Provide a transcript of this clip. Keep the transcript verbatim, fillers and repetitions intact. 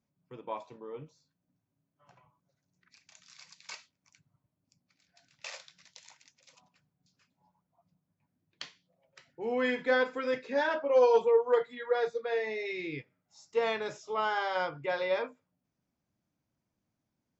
for the Boston Bruins. We've got for the Capitals a rookie resume, Stanislav Galiev.